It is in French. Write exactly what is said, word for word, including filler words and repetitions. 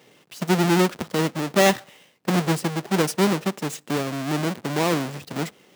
Puis c'était des moments que je partageais avec mon père. Comme il bossait beaucoup la semaine, en fait, c'était un moment pour moi où justement je